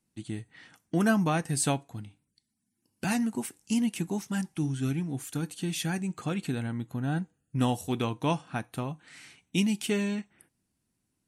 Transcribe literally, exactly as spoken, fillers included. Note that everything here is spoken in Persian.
دیگه اونم باید حساب کنی. بعد میگفت اینو که گفت من دوزاریم افتاد که شاید این کاری که دارن میکنن ناخودآگاه حتی اینه که